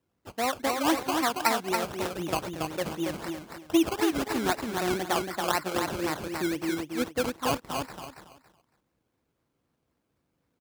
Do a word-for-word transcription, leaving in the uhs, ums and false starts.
They'll, they'll want to help our real estate with you. People who can let you learn about the collaboration opportunities with the